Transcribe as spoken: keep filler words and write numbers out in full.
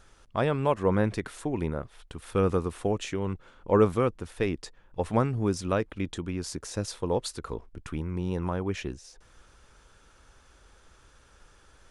I am not romantic fool enough to further the fortune or avert the fate of one who is likely to be a successful obstacle between me and my wishes.